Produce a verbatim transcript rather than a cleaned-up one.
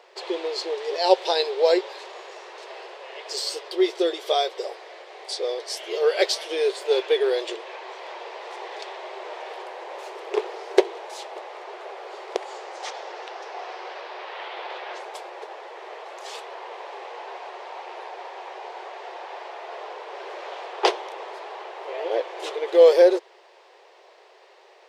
This good news is going to be an Alpine white. This is a three thirty-five though. So it's, or extra, it's the bigger engine. Alright, I'm going to go ahead and